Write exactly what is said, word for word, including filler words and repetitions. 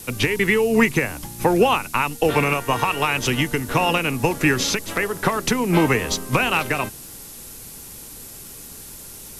A J D Fuel weekend. For one, I'm opening up the hotline so you can call in and vote for your six favorite cartoon movies. Then I've got a